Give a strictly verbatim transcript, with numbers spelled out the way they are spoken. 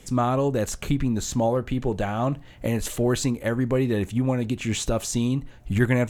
model that's keeping the smaller people down, and it's forcing everybody that if you want to get your stuff seen, you're gonna have